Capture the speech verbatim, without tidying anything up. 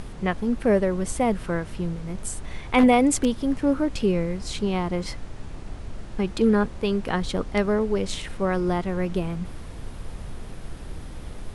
Nothing further was said for a few minutes, and then, speaking through her tears, she added, "I do not think I shall ever wish for a letter again."